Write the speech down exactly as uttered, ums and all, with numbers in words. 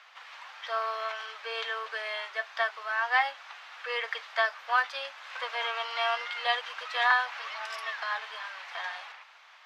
तो वे लोग जब तक वहाँ गए पेड़ के तक पहुँचे तो फिर मैंने उनकी लड़की को चढ़ाया, फिर मैंने निकाल के हमें चढ़ाया।